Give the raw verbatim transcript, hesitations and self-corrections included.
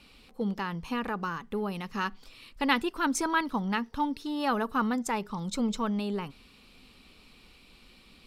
คุมการแพร่ระบาดด้วยนะคะขณะที่ความเชื่อมั่นของนักท่องเที่ยวและความมั่นใจของชุมชนในแหล่ง